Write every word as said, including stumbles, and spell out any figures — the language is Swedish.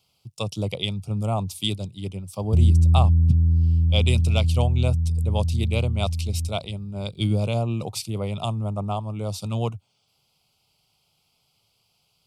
att lägga in prenumerantfeeden i din favoritapp. Det är inte det där krånglet det var tidigare med att klistra in U R L och skriva in användarnamn och lösenord.